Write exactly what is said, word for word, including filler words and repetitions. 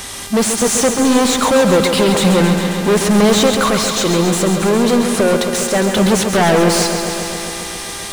Mister Sidney-ish Corbett came to him with measured questionings and brooding thought stamped on his brows.